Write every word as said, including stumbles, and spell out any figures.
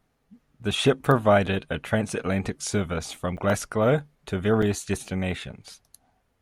The ship provided a transatlantic service from Glasgow to various destinations.